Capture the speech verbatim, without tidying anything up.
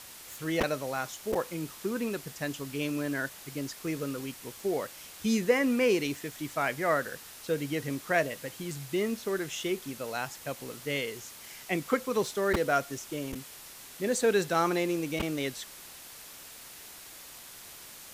three out of the last four, including the potential game winner against Cleveland the week before. He then made a fifty-five yarder, so to give him credit, but he's been sort of shaky the last couple of days. And quick little story about this game. Minnesota's dominating the game. They had